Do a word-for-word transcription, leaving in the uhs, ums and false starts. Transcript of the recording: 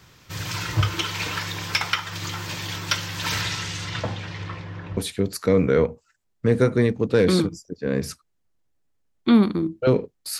公式を使うんだよ。明確に答えを示すじゃないですか。うんうん。それを